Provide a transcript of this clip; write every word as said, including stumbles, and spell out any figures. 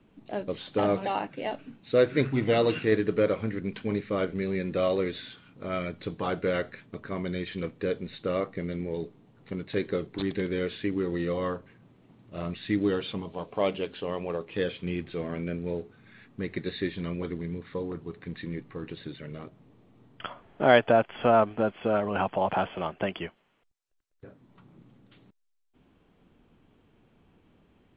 of, of stock. Of stock yep. So I think we've allocated about one hundred twenty-five million dollars uh, to buy back a combination of debt and stock, and then we'll kind of take a breather there, see where we are, um, see where some of our projects are and what our cash needs are, and then we'll make a decision on whether we move forward with continued purchases or not. All right, that's um, that's uh, really helpful. I'll pass it on. Thank you.